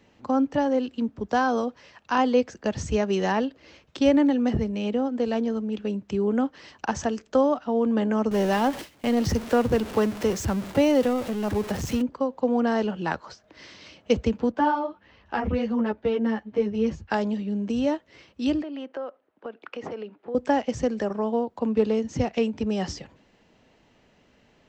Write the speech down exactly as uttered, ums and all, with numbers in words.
contra del imputado Alex García Vidal, quien en el mes de enero del año dos mil veintiuno asaltó a un menor de edad en el sector del puente San Pedro, en la ruta cinco, comuna de Los Lagos. Este imputado arriesga una pena de diez años y un día, y el delito por el que se le imputa es el de robo con violencia e intimidación.